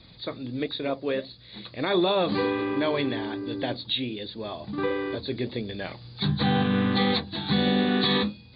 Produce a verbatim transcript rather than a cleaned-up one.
something to mix it up with. And I love knowing that, that that's G as well. That's a good thing to know.